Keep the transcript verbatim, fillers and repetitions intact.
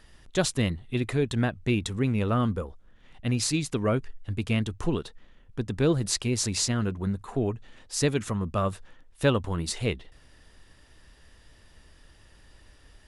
Just then, it occurred to Map B to ring the alarm bell, and he seized the rope and began to pull it, but the bell had scarcely sounded when the cord, severed from above, fell upon his head.